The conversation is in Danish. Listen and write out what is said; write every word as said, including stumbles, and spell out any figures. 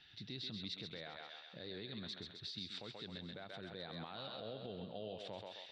Det er det, som vi skal være, jeg ved ikke, om man skal sige frygte, men i hvert fald være meget overvågen over for,